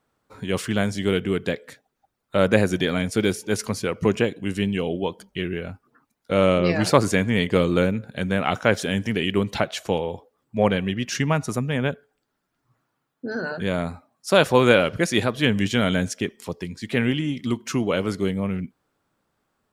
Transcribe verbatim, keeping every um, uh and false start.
you're freelance, you got to do a deck. Uh, that has a deadline. So that's, that's considered a project within your work area. Uh, yeah. Resource is anything that you got to learn. And then archives is anything that you don't touch for more than maybe three months or something like that. Uh-huh. Yeah. So I follow that up because it helps you envision a landscape for things. You can really look through whatever's going on in